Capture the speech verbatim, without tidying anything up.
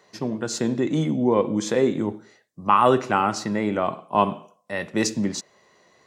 der sendte E U og U S A jo meget klare signaler om, at Vesten ville